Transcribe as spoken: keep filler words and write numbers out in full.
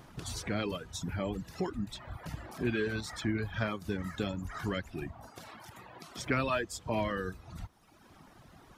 the skylights and how important it is to have them done correctly. Skylights are